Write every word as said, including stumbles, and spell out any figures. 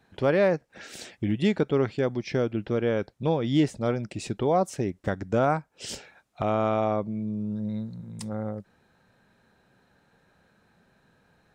удовлетворяет, и людей, которых я обучаю, удовлетворяет. Но есть на рынке ситуации, когда а, а,